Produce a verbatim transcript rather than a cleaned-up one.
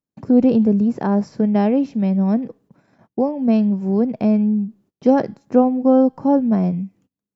Included in the list are Sundaresh Menon, Wong Meng Voon and George Dromgold Coleman